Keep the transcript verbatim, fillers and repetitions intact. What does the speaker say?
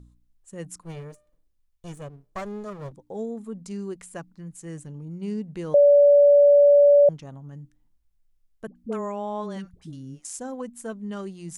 said Squeers, is a bundle of overdue acceptances and renewed bills, gentlemen. But they're all M Ps, so it's of no use